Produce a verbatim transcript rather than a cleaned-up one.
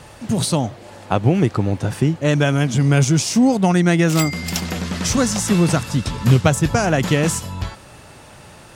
pour cent. Ah bon, mais comment t'as fait ? Eh ben, je, ben, je choure dans les magasins. Choisissez vos articles, ne passez pas à la caisse.